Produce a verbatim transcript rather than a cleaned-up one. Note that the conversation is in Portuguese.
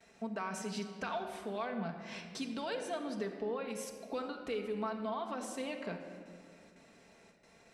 mudasse de tal forma que dois anos depois, quando teve uma nova seca,